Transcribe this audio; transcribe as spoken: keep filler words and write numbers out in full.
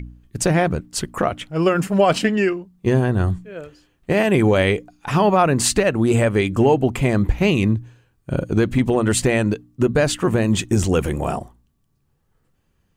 It's a habit. It's a crutch. I learned from watching you. Yeah, I know. Yes. Anyway, how about instead we have a global campaign uh, that people understand the best revenge is living well.